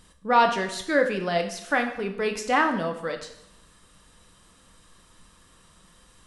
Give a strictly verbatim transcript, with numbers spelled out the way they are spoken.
Roger Scurvy Legs frankly breaks down over it.